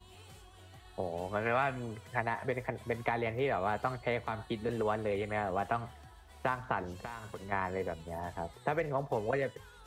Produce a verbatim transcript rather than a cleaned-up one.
โอ้มันแปลว่าคณะเป็นเป็นการเรียนที่แบบว่าต้องใช้ความคิดล้วนๆเลยใช่ไหมแบบว่าต้องสร้างสรรค์สร้างผลงานอะไรแบบนี้ครับถ้าเป็นของผมก็จะ